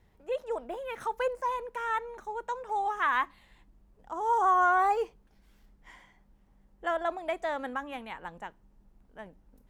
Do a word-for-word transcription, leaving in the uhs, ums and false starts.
ยิ่งหยุดได้ไงเขาเป็นแฟนกันเขาก็ต้องโทรหาโอ้ยแล้วแล้วมึงได้เจอมันบ้างยังเนี่ยหลังจาก